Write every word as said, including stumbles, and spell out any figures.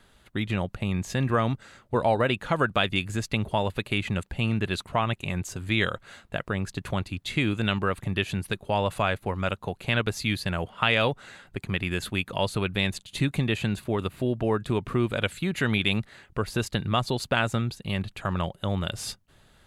regional pain syndrome were already covered by the existing qualification of pain that is chronic and severe. That brings to twenty-two the number of conditions that qualify for medical cannabis use in Ohio. The committee this week also advanced two conditions for the full board to approve at a future meeting: persistent muscle spasms and terminal illness.